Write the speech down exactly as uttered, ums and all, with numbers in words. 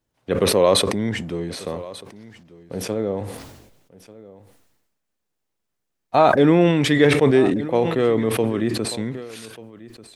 Já passou lá, só tem uns dois só. Mas isso é legal. Ah, eu não cheguei a responder e qual que é o meu favorito, assim.